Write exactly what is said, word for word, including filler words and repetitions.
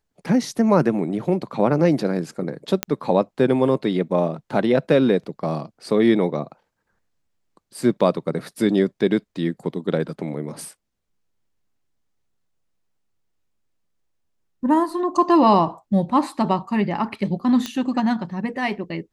大してまあでも日本と変わらないんじゃないですかね。ちょっと変わってるものといえば、タリアテッレとか、そういうのがスーパーとかで普通に売ってるっていうことぐらいだと思います。フランスの方はもうパスタばっかりで飽きて他の主食がなんか食べたいとか言っ